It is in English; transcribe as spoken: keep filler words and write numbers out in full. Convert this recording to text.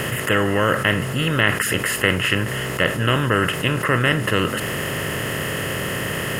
if there were an Emacs extension that numbered incremental